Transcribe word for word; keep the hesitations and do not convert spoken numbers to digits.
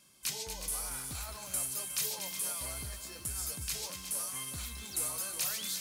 I don't have to bore, now I let you support. You do all that lame